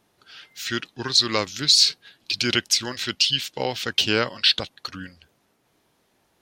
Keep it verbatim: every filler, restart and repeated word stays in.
Führt Ursula Wyss die Direktion für Tiefbau, Verkehr und Stadtgrün.